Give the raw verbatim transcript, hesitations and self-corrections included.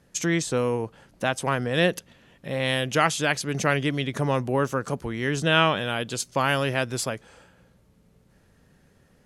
industry, so that's why I'm in it. And Josh has actually been trying to get me to come on board for a couple of years now, and I just finally had this like,